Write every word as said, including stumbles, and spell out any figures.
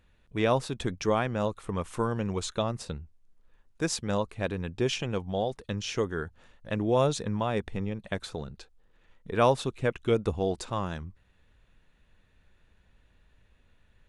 We also took dry milk from a firm in Wisconsin. This milk had an addition of malt and sugar and was, in my opinion, excellent. It also kept good the whole time.